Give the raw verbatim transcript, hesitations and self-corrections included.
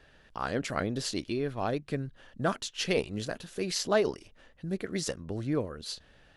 I am trying to see if I can not change that face slightly and make it resemble yours.